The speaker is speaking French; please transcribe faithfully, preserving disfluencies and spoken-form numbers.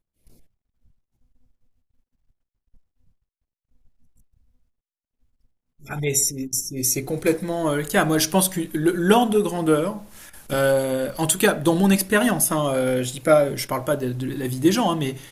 Ah mais c'est c'est- c'est complètement euh, le cas. Moi, je pense que le- l'ordre de grandeur, euh, en tout cas dans mon expérience, hein, euh, je dis pas, je parle pas de, de la vie des gens, hein, mais